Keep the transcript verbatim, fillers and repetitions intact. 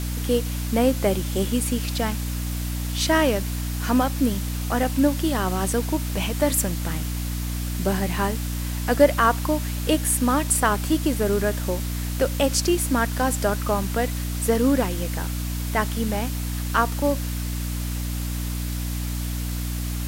के नए तरीके ही सीख जाएं। शायद हम अपनी और अपनों की आवाज़ों को बेहतर सुन पाएं। बहरहाल, अगर आपको एक स्मार्ट साथी की ज़रूरत हो तो H T Smartcast dot com पर ज़रूर आइएगा, ताकि मैं आपको